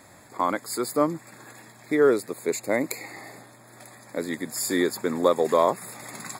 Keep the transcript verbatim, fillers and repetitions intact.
aquaponics system. Here is the fish tank. As you can see, it's been leveled off.